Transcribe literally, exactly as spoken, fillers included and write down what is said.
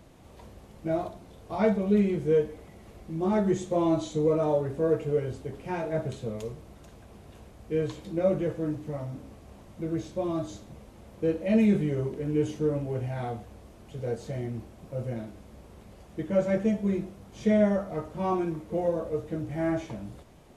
Now, I believe that my response to what I'll refer to as the cat episode is no different from the response that any of you in this room would have to that same event. Because I think we share a common core of compassion